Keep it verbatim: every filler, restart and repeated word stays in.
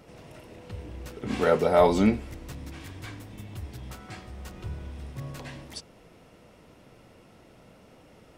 And grab the housing.